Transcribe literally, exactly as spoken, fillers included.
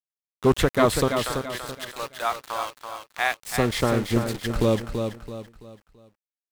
Go check out Sunshine Vintage Club dot com at Sunshine Vintage Club.